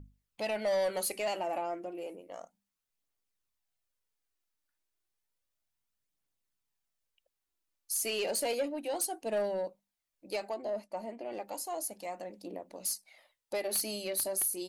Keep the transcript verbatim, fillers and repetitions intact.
Pero no, no se queda ladrándole ni nada. Sí, o sea, ella es bullosa, pero ya cuando estás dentro de la casa se queda tranquila, pues. Pero sí, o sea, sí.